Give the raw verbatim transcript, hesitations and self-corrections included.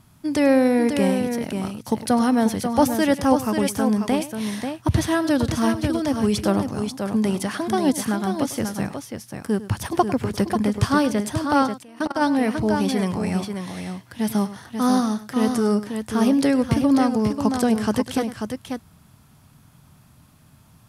힘들게 이제 막 걱정하면서 이제 버스를 타고 가고 있었는데 앞에 사람들도 다 피곤해 보이시더라고요. 근데 이제 한강을 지나가는 버스였어요. 그 창밖을 볼 때 근데 다 이제 창밖 한강을 보고 계시는 거예요. 그래서 아 그래도 다 힘들고 피곤하고 걱정이 가득했